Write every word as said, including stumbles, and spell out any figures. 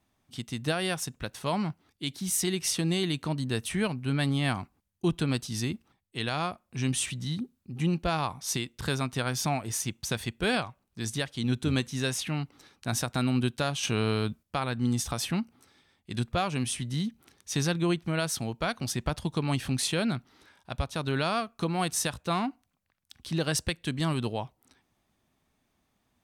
qui était derrière cette plateforme et qui sélectionnait les candidatures de manière automatisée. Et là, je me suis dit, d'une part, c'est très intéressant et c'est, ça fait peur de se dire qu'il y a une automatisation d'un certain nombre de tâches euh, par l'administration. Et d'autre part, je me suis dit, ces algorithmes-là sont opaques, on ne sait pas trop comment ils fonctionnent. À partir de là, comment être certain qu'ils respectent bien le droit ?